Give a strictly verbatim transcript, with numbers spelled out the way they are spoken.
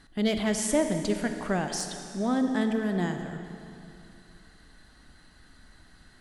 And it has seven different crusts, one under another.